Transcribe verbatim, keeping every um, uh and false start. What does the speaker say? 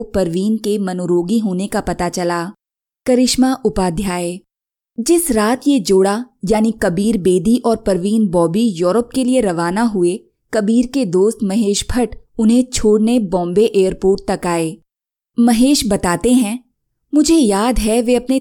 परवीन के मनोरोगी होने का पता चला। करिश्मा उपाध्याय। जिस रात ये जोड़ा यानी कबीर बेदी और परवीन बॉबी यूरोप के लिए रवाना हुए, कबीर के दोस्त महेश भट्ट उन्हें छोड़ने बॉम्बे एयरपोर्ट तक आए। महेश बताते हैं, मुझे याद है वे अपने